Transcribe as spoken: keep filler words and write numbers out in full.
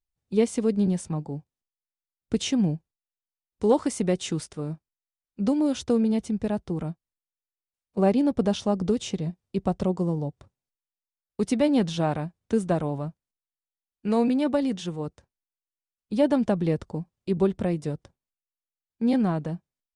Я сегодня не смогу. Почему? Плохо себя чувствую. Думаю, что у меня температура. Ларина подошла к дочери и потрогала лоб. У тебя нет жара, ты здорова. Но у меня болит живот. Я дам таблетку, и боль пройдет. Не надо.